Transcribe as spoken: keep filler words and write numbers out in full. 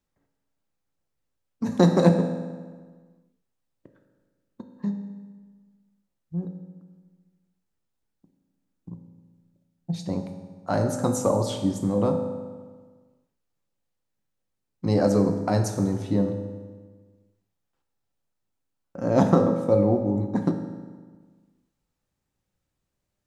Ich denke, eins kannst du ausschließen, oder? Nee, also eins von den vieren. Ja, Verlobung.